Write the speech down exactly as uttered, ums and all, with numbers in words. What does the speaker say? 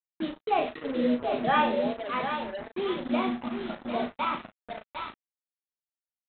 He said to the driver, as he left the back,